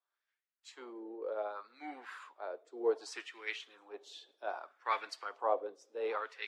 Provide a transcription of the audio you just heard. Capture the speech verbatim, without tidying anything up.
to uh, move uh, towards a situation in which, uh, province by province, they are taking